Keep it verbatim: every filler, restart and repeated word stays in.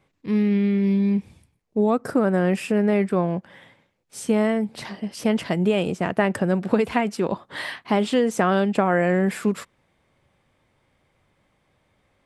嗯，我可能是那种先沉先沉淀一下，但可能不会太久，还是想找人输出。